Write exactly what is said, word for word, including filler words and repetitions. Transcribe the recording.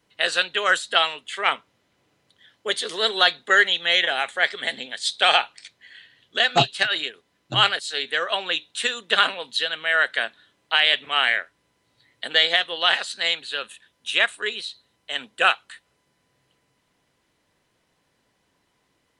has endorsed Donald Trump, which is a little like Bernie Madoff recommending a stock. Let me tell you, honestly, there are only two Donalds in America I admire, and they have the last names of Jeffries and Duck.